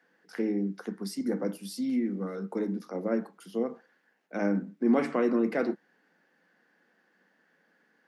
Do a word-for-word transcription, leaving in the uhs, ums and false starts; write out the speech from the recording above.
très, très possible, il n'y a pas de souci, un collègue de travail, quoi que ce soit. Euh, mais moi, je parlais dans les cadres